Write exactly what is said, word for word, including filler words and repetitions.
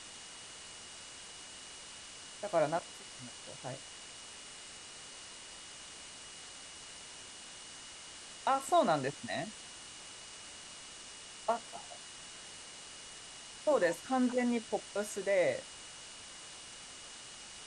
だからな、はい。あ、そうなんですね。あ、そうです。完全にポップスで、